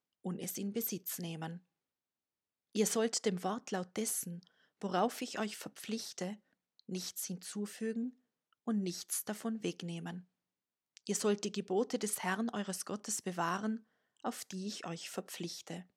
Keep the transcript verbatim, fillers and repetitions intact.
und es in Besitz nehmen. Ihr sollt dem Wortlaut dessen, worauf ich euch verpflichte, nichts hinzufügen und nichts davon wegnehmen. Ihr sollt die Gebote des Herrn eures Gottes bewahren, auf die ich euch verpflichte.